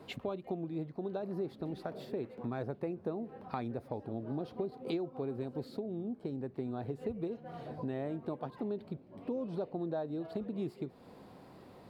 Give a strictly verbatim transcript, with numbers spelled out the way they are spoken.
A gente pode, como líder de comunidade, dizer estamos satisfeitos, mas até então ainda faltam algumas coisas. Eu, por exemplo, sou um que ainda tenho a receber, né? Então, a partir do momento que todos da comunidade, eu sempre disse que